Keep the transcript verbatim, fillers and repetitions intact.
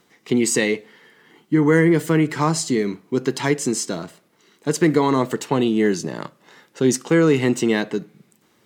Can you say, "You're wearing a funny costume with the tights and stuff"? That's been going on for twenty years now. So he's clearly hinting at the